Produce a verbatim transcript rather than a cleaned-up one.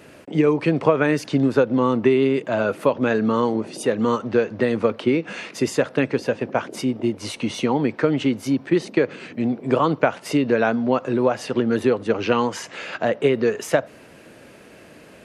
Il n'y a aucune province qui nous a demandé euh, formellement ou officiellement de, d'invoquer. C'est certain que ça fait partie des discussions, mais comme j'ai dit, puisque une grande partie de la loi sur les mesures d'urgence euh, est de s'appliquer